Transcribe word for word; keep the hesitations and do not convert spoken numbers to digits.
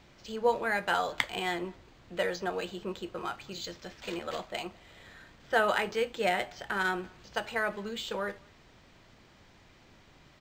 He won't wear a belt, and there's no way he can keep him up. He's just a skinny little thing. So I did get um, just a pair of blue shorts